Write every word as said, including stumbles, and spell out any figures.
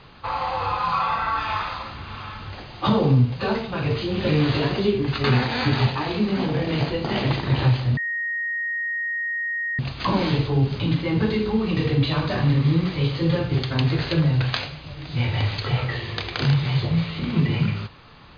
Home, das Magazin für den glatte Lebensweg mit der eigenen Modernmesse der Extraklasse. Home Depot, im Semper Depot hinter dem Theater an der Wien, sechzehnten bis zwanzigsten März. Wer weiß Sex und wer weiß Sinn denkt.